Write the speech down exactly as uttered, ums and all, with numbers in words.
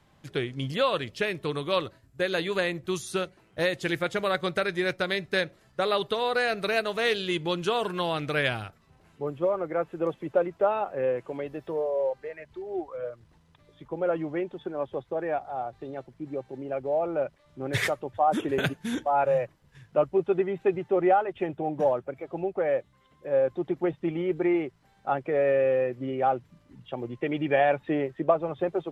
I migliori centouno gol della Juventus e ce li facciamo raccontare direttamente dall'autore Andrea Novelli. Buongiorno Andrea. Buongiorno, grazie dell'ospitalità. Eh, come hai detto bene tu, eh, siccome la Juventus nella sua storia ha segnato più di ottomila gol, non è stato facile fare dal punto di vista editoriale centouno gol, perché comunque eh, tutti questi libri anche di, diciamo, di temi diversi si basano sempre su